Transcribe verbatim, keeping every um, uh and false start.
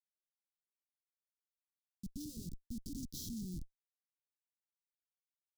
Кричи.